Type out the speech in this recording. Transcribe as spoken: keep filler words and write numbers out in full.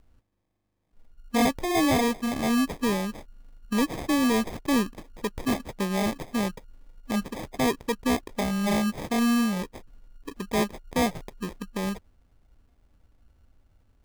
Whenever there is an end to it, Miss Celia stoops to pat the rat's head, and to stroke the black bone lying so near it that the dog's breast was visible.